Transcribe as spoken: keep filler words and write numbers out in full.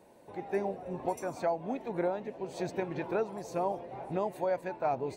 que tem um, um potencial muito grande, para o sistema de transmissão não foi afetado.